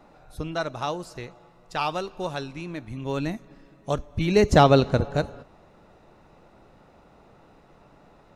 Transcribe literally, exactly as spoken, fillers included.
सुंदर भाव से चावल को हल्दी में भिगो लें और पीले चावल कर कर